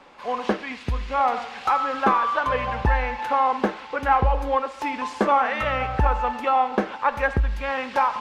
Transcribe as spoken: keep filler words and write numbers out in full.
On the streets with guns, I realized I made the rain come, but now I wanna see the sun. It ain't cause I'm young, I guess the game got